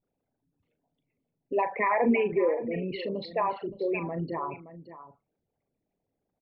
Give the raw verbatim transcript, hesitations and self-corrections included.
La carne e gli organi sono stati poi mangiati.